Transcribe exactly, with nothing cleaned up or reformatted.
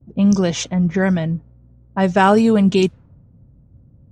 English and German. I value engaging